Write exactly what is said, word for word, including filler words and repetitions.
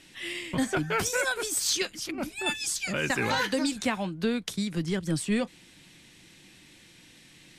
C'est bien vicieux, c'est bien vicieux. Ouais, c'est vrai. deux mille quarante-deux qui veut dire bien sûr